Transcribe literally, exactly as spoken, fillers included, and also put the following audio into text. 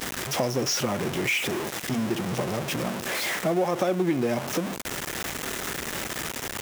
fazla ısrar ediyor işte indirim falan filan. Ben bu hatayı bugün de yaptım.